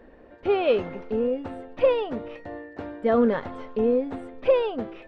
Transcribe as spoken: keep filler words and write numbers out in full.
Pig is pink. Donut is pink.